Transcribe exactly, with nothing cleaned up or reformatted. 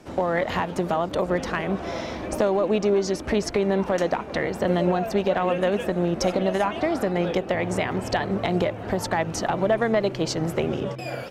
or have developed over time. So what we do is just pre-screen them for the doctors, and then once we get all of those, then we take them to the doctors and they get their exams done and get prescribed uh, whatever medications they need.